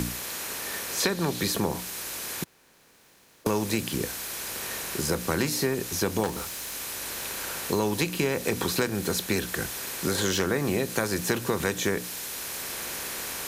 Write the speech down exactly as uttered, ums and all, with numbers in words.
Седмо писмо. Лаодикия. Запали се за Бога. Лаодикия е последната спирка. За съжаление, тази църква вече